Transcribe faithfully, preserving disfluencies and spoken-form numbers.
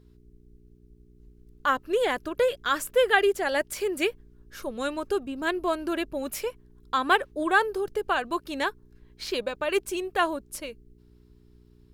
আপনি এতটাই আস্তে গাড়ি চালাচ্ছেন যে সময়মতো বিমানবন্দরে পৌঁছে আমার উড়ান ধরতে পারব কিনা সে ব্যাপারে চিন্তা হচ্ছে।